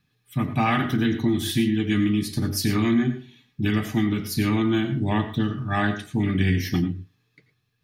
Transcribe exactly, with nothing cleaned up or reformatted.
Fa parte del consiglio di amministrazione della Fondazione Water Right Foundation.